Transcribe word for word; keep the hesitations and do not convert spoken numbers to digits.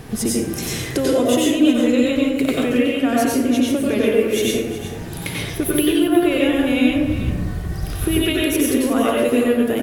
जी, तो option B बन जाएगा प्रेडेटर क्लासिफिकेशन फॉर प्रेडेटरशिप। फिफ्टीन में वो कह रहा है फीडबैक किसके थ्रू आ रहा है, बताएं।